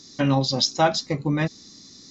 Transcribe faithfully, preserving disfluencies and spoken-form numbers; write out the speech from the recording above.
en els estats que comencen